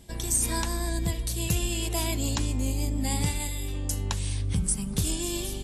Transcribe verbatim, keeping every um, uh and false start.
여기서 널 기다리는 날